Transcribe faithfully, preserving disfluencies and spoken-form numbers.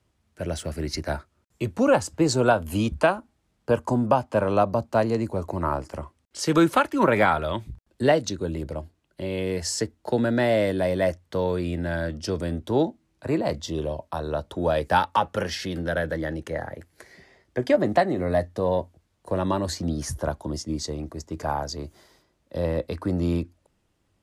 per la sua felicità. Eppure ha speso la vita per combattere la battaglia di qualcun altro. Se vuoi farti un regalo, leggi quel libro. E se come me l'hai letto in gioventù, rileggilo alla tua età, a prescindere dagli anni che hai. Perché io a vent'anni l'ho letto con la mano sinistra, come si dice in questi casi, eh, e quindi